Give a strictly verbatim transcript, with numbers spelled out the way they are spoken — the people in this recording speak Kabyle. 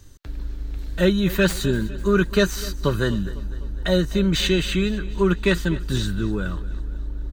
Ay ifassen ur kkat s ṭṭbel, a timcacin ur kkatemt zdwa.